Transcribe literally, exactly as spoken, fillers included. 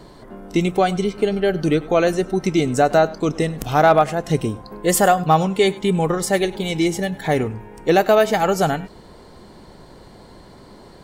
তিনি পঁয়ত্রিশ কিলোমিটার দূরে কলেজে প্রতিদিন যাতায়াত করতেন ভাড়া বাসা থেকেই। এছাড়াও মামুনকে একটি মোটরসাইকেল কিনে দিয়েছিলেন খায়রুন। এলাকাবাসী আরও জানান,